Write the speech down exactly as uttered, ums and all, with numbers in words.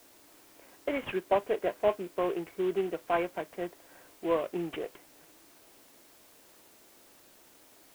It is reported that four people, including the firefighters, were injured.